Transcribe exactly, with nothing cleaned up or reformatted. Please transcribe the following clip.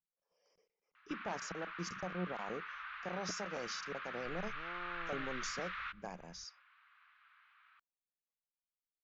Hi passa la pista rural que ressegueix la carena del Montsec d'Ares.